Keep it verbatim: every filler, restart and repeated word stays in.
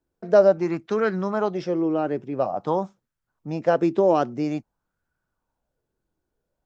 Ho dato addirittura il numero di cellulare privato. Mi capitò addirittura